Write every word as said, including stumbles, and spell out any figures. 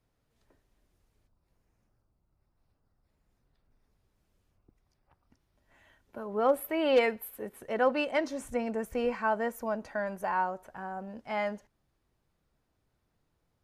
But we'll see. It's, it's, it'll be interesting to see how this one turns out. Um, and